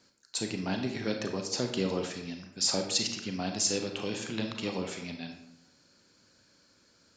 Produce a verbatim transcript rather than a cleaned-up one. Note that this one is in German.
Zur Gemeinde gehört der Ortsteil Gerolfingen, weshalb sich die Gemeinde selber Täuffelen-Gerolfingen nennt.